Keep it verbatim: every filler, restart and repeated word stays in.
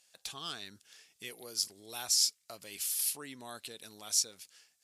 time, it was less of a free market and less of